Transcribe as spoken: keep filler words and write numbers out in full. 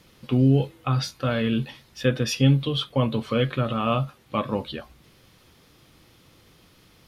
tuvo hasta el setecientos cuando fue declarada parroquia.